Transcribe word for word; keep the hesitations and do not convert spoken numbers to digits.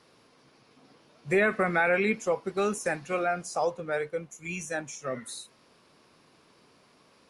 They are primarily tropical Central and South American trees and shrubs.